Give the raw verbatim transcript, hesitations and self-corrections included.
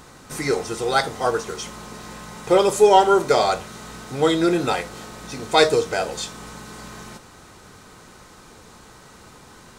fields. There's a lack of harvesters. Put on the full armor of God, morning, noon, and night, so you can fight those battles.